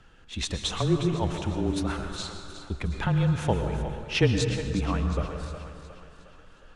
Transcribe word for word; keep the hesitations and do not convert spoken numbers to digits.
She steps hurriedly off towards the house, the companion following, Shenzi behind both.